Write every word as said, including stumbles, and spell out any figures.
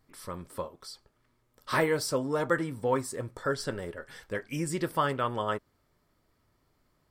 from folks. Hire a celebrity voice impersonator. They're easy to find online.